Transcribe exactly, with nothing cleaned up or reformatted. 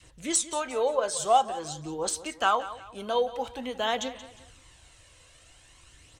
vistoriou as obras do hospital e, na oportunidade,